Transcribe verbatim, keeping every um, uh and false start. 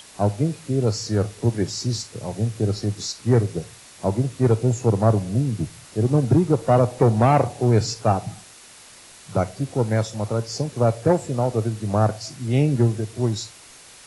alguém queira ser progressista, alguém queira ser de esquerda, alguém queira transformar o mundo, ele não briga para tomar o Estado. Daqui começa uma tradição que vai até o final da vida de Marx e Engels depois